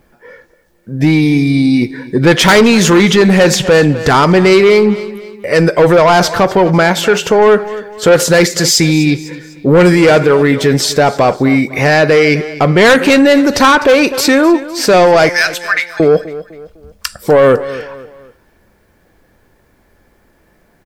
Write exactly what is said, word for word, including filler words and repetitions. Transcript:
The the Chinese region has been dominating and over the last couple of Masters Tour, so it's nice to see one of the other regions step up. We had a American in the top eight too, so like that's pretty cool for